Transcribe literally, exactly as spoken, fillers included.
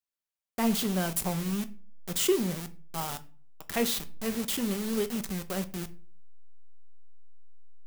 但是呢，从去年啊、呃、开始，但是去年因为疫情的关系，